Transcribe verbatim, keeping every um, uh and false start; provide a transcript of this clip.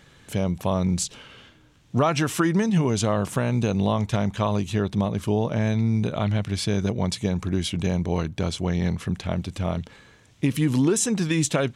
Fam Funds. Roger Friedman, who is our friend and longtime colleague here at The Motley Fool, and I'm happy to say that once again, producer Dan Boyd does weigh in from time to time. If you've listened to these type